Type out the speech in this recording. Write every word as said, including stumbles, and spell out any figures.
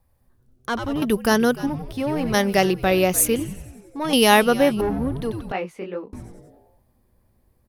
আপুনি দোকানত মোক কিয় ইমান গালি পাৰি আছিল? মই ইয়াৰ বাবে বহুত দুখ পাইছিলোঁ।